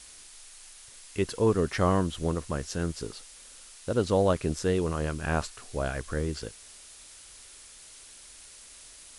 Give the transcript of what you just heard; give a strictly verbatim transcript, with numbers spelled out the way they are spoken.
Its odor charms one of my senses. That is all I can say when I am asked why I praise it.